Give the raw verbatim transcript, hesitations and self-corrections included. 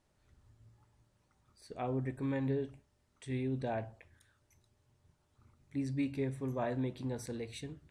So I would recommend it to you that please be careful while making a selection.